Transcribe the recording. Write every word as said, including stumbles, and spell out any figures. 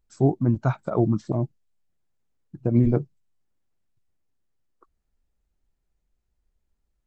فوق من تحت او من فوق التمرين ده.